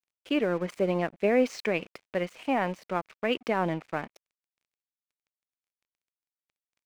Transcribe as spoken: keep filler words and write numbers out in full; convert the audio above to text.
Peter was sitting up very straight, but his hands dropped right down in front.